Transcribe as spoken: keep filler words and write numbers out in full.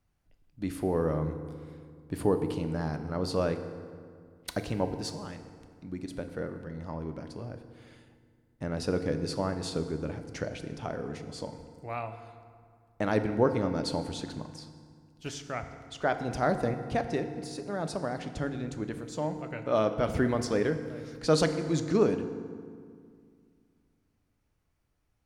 before um, before it became that. And I was like, I came up with this line: "We could spend forever bringing Hollywood back to life." And I said, okay, this line is so good that I have to trash the entire original song. Wow. And I'd been working on that song for six months. Just scrapped it? Scrapped the entire thing, kept it, it's sitting around somewhere. I actually turned it into a different song okay. uh, about three months later. Because nice. I was like, it was good,